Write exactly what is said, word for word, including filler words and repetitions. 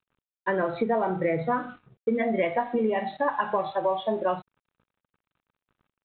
en el si de l'empresa tenen dret a afiliar-se a qualsevol central.